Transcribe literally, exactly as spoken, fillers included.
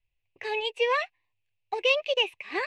こんにちは。お元気ですか？